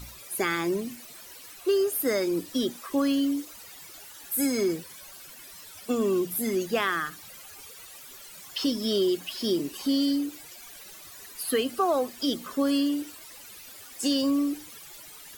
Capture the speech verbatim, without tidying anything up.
三，理神一开，子五子呀，辟以平天，随风一开，今